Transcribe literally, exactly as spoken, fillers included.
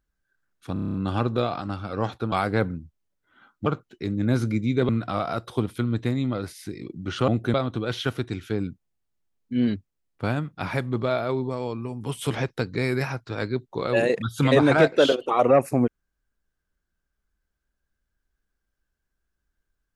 فالنهارده انا رحت ما عجبني. مرت ان ناس جديده بقى ادخل الفيلم تاني، بس بشرط ممكن بقى ما تبقاش شافت الفيلم. امم. فاهم؟ احب بقى قوي بقى اقول لهم بصوا الحته الجايه دي هتعجبكم قوي، بس ما كأنك انت اللي بحرقش. بتعرفهم.